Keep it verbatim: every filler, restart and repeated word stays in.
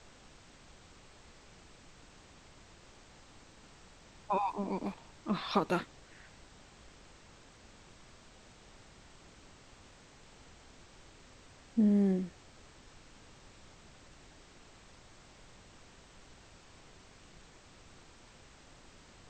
哦哦哦哦，哦，好的。嗯。